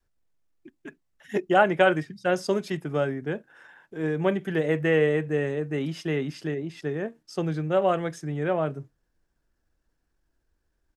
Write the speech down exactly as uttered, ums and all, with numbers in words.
Yani kardeşim sen sonuç itibariyle, eee, manipüle ede, ede, ede, işleye, işleye, işleye sonucunda varmak istediğin yere vardın.